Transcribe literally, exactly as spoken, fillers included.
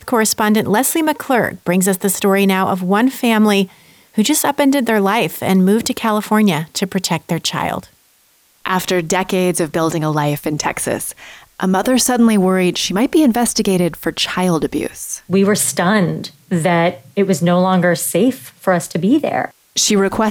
Correspondent Leslie McClurg brings us the story now of one family who just upended their life and moved to California to protect their child. After decades of building a life in Texas, a mother suddenly worried she might be investigated for child abuse. We were stunned that it was no longer safe for us to be there. She requested